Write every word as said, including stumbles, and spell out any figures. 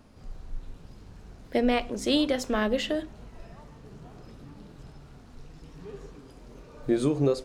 Bemerken Sie das Magische? Wir suchen das